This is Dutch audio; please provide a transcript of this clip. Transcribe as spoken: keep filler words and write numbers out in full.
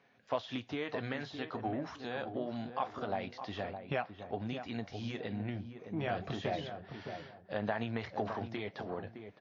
faciliteert een menselijke behoefte om afgeleid te zijn. Ja. Om niet in het hier en nu ja, te zijn. En daar niet mee geconfronteerd te worden.